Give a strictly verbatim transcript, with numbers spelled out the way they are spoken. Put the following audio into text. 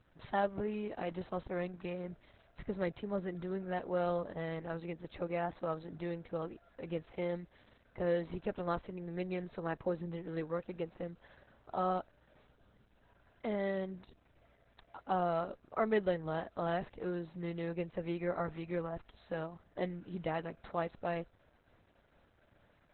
sadly, I just lost the ranked game. It's because my team wasn't doing that well, and I was against the Cho'Gath, so I wasn't doing too well against him, because he kept on last-hitting the minions, so my poison didn't really work against him. Uh, and uh, our mid lane le left. It was Nunu against a Veigar. Our Veigar left, so, and he died like twice by